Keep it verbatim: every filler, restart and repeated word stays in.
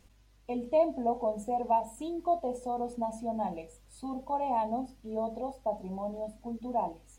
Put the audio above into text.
El templo conserva cinco tesoros nacionales, surcoreanos y otros patrimonios culturales.